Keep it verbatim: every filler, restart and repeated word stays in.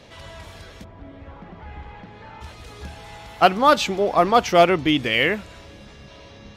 I'd much more, I'd much rather be there